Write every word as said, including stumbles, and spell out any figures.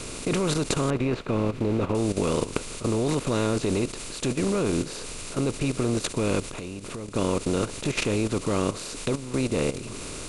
It was the tidiest garden in the whole world, and all the flowers in it stood in rows, and the people in the square paid for a gardener to shave the grass every day.